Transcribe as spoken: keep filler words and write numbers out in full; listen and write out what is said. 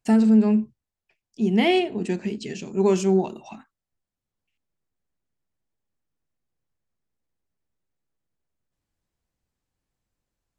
三十分钟以内，我觉得可以接受。如果是我的话，